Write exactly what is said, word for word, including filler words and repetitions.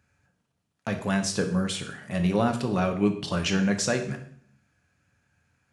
I glanced at Mercer, and he laughed aloud with pleasure and excitement.